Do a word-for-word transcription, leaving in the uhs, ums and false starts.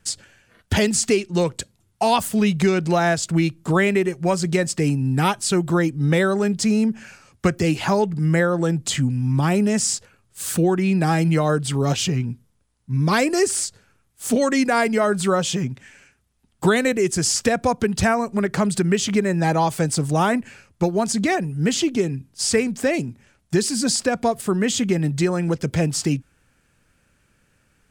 Penn State looked awfully good last week. Granted, it was against a not-so-great Maryland team, but they held Maryland to minus forty-nine yards rushing. Minus forty-nine yards rushing. Granted, it's a step up in talent when it comes to Michigan in that offensive line, but once again, Michigan, same thing. This is a step up for Michigan in dealing with the Penn State